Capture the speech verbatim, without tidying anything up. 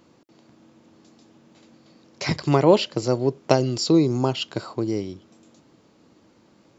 как морошка зовут танцуй машка хуей